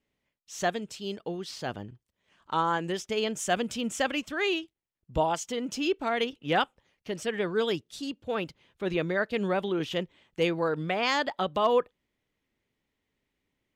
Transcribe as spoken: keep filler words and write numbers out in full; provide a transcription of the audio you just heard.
seventeen oh seven. On this day in seventeen seventy-three, Boston Tea Party, yep, considered a really key point for the American Revolution. They were mad about